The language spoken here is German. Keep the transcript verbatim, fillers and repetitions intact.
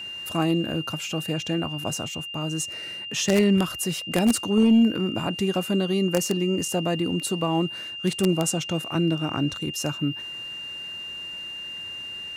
freien äh, Kraftstoff herstellen, auch auf Wasserstoffbasis. Shell macht sich ganz grün, äh, hat die Raffinerien, Wesseling ist dabei, die umzubauen, Richtung Wasserstoff, andere Antriebssachen.